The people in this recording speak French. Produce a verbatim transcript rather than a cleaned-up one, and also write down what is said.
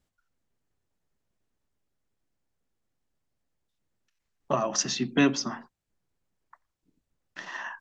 Waouh, c'est superbe ça.